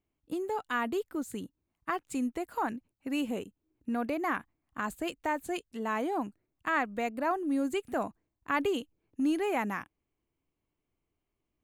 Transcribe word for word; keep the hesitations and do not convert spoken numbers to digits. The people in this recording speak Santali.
ᱤᱧ ᱫᱚ ᱟᱹᱰᱤ ᱠᱩᱥᱤ ᱟᱨ ᱪᱤᱱᱛᱟᱹ ᱠᱷᱚᱱ ᱨᱤᱦᱟᱹᱭ, ᱱᱚᱸᱰᱮᱱᱟᱜ ᱟᱥᱮᱡ ᱛᱟᱥᱮᱡ ᱞᱟᱭᱚᱝ ᱟᱨ ᱵᱮᱠᱜᱨᱟᱣᱩᱱᱰ ᱢᱤᱣᱡᱤᱠ ᱫᱚ ᱟᱹᱰᱤ ᱱᱤᱨᱟᱹᱭᱟᱱᱟᱜ ᱾